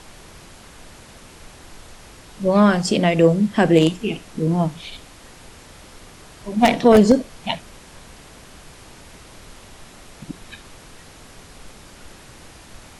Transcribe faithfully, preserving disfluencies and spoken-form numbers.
Đúng rồi, chị nói đúng, hợp lý chị ạ. Đúng rồi. Cũng vậy thôi giúp.